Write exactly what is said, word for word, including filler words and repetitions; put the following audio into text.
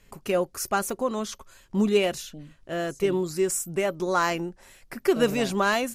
que é o que se passa connosco. Mulheres, uh, temos esse deadline que cada é vez mais